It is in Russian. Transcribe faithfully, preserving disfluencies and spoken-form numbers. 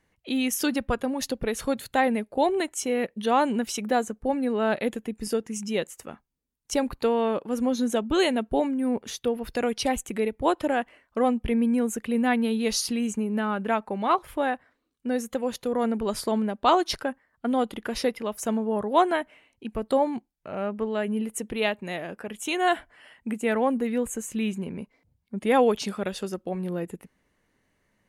И судя по тому, что происходит в тайной комнате, Джоан навсегда запомнила этот эпизод из детства. Тем, кто, возможно, забыл, я напомню, что во второй части Гарри Поттера Рон применил заклинание «Ешь слизней» на Драко Малфоя, но из-за того, что у Рона была сломана палочка, оно отрикошетило в самого Рона, и потом э, была нелицеприятная картина, где Рон давился слизнями. Вот я очень хорошо запомнила этот эпизод.